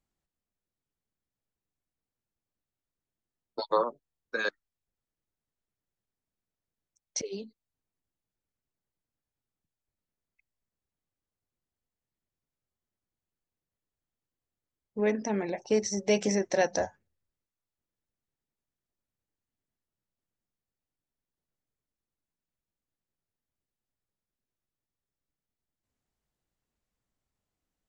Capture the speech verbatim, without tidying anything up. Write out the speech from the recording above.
Ajá. Eh, Sí, cuéntamela, ¿qué, es- ¿de qué se trata?